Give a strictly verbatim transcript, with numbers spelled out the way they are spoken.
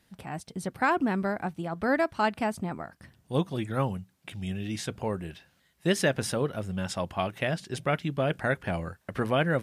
Podcast is a proud member of the Alberta Podcast Network. Locally grown, community supported. This episode of the Mess Hall Podcast is brought to you by Park Power, a provider of